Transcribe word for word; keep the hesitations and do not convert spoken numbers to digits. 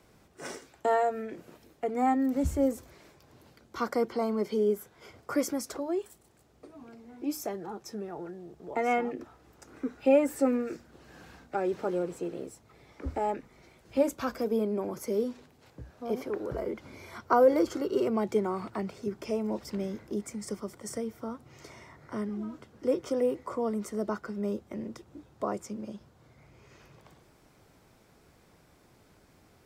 Um, and then this is Paco playing with his Christmas toy. You sent that to me on WhatsApp. And then here's some... Oh, you probably already see these. Um, here's Paco being naughty, oh. if it will load. I was literally eating my dinner and he came up to me eating stuff off the sofa and literally crawling to the back of me and biting me.